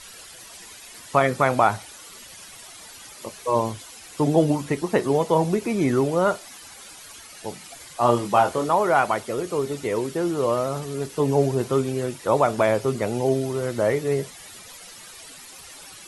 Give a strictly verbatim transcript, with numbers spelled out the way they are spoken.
Khoan khoan bà. Ờ, tôi ngu thì có thiệt luôn á, tôi không biết cái gì luôn á. Ừ, bà tôi nói ra bà chửi tôi tôi chịu chứ, ờ, tôi ngu thì tôi chỗ bạn bè tôi nhận ngu để